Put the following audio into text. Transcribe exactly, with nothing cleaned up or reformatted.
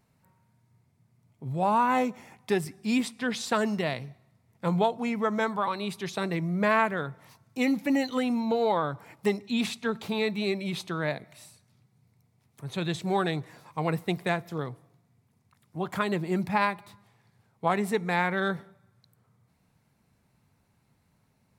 Why does Easter Sunday and what we remember on Easter Sunday matter infinitely more than Easter candy and Easter eggs? And so this morning, I want to think that through. What kind of impact? Why does it matter?